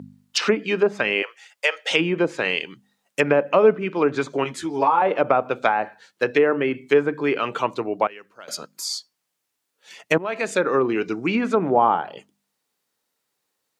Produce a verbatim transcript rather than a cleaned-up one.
treat you the same and pay you the same, and that other people are just going to lie about the fact that they are made physically uncomfortable by your presence. And like I said earlier, the reason why